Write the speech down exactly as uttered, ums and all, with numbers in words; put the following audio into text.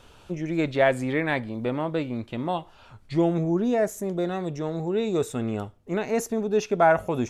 اینجوری یه جزیره نگین، به ما بگین که ما جمهوری هستیم به نام جمهوری یوسونیا. اینا اسمی بودش که بر خودش